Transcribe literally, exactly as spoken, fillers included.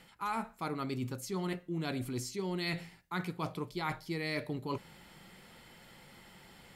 a fare una meditazione, una riflessione, anche quattro chiacchiere con qualcuno